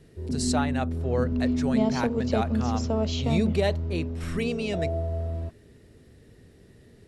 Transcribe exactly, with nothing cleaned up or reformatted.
To sign up for at join pacman dot com. You get a premium